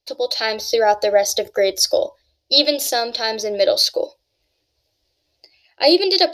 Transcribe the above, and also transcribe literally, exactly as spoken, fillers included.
multiple times throughout the rest of grade school, even sometimes in middle school. I even did a